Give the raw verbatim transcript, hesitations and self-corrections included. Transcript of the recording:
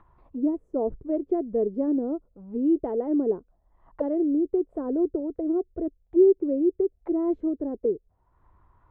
या सॉफ्टवेअरच्या दर्जानं वीट आलाय मला, कारण मी ते चालवतो तेव्हा प्रत्येक वेळी ते क्रॅश होत राहते.